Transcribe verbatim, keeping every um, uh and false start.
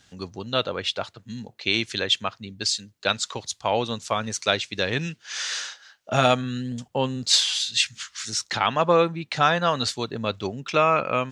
gewundert, aber ich dachte, hm, okay, vielleicht machen die ein bisschen ganz kurz Pause und fahren jetzt gleich wieder hin. Ähm, und ich, es kam aber irgendwie keiner und es wurde immer dunkler. Ähm,